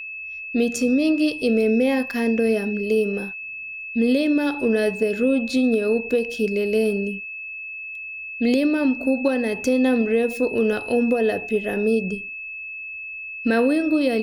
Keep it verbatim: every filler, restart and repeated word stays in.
Miti mingi imemea kando ya mlima. Mlima una theluji nyeupe kileleni. Mlima mkubwa na tena mrefu una umbo la piramidi. Mawingu ya